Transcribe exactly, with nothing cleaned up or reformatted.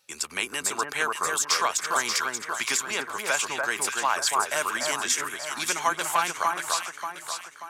of maintenance and repair pros trust Grainger because we have professional-grade supplies for every industry, even hard-to-find products.